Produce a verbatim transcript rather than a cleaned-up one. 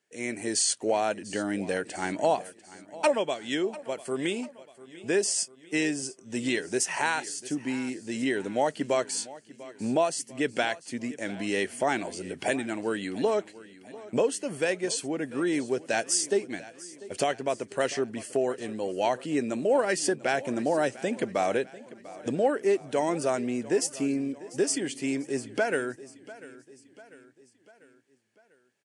and his squad during their time off. I don't know about you, but for me, this is the year. This has to be the year. The Milwaukee Bucks must get back to the N B A Finals. And depending on where you look, most of Vegas would agree with that statement. I've talked about the pressure before in Milwaukee, and the more I sit back and the more I think about it, the more it dawns on me this team, this year's team is better